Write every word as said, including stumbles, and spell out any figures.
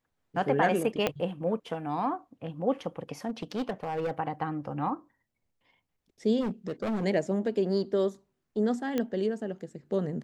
y ¿No te cuidarlos, parece que ¿viste? es mucho, no? Es mucho, porque son chiquitos todavía para tanto, ¿no? Sí, de todas maneras, son pequeñitos y no saben los peligros a los que se exponen.